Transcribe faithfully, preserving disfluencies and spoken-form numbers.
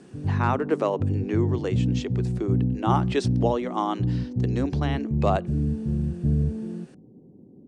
how to develop a new relationship with food, not just while you're on the Noom plan, but